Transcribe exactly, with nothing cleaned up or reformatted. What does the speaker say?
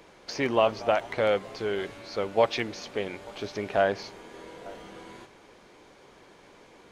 He loves that curb too, so watch him spin, just in case.